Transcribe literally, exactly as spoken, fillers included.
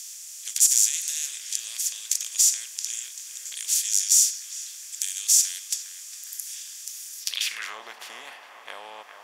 eu pesquisei, né, eu vi lá falando que dava certo, daí eu, aí eu fiz isso, e daí deu certo. O próximo jogo aqui é o